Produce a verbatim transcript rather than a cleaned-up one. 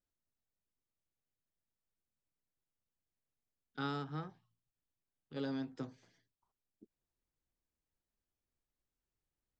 Ajá, lo lamento.